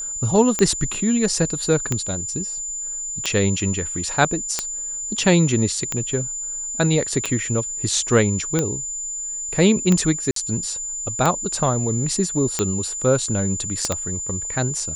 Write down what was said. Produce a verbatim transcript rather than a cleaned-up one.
The whole of this peculiar set of circumstances, the change in Geoffrey's habits, the change in his signature, and the execution of his strange will, came into existence about the time when Missus Wilson was first known to be suffering from cancer.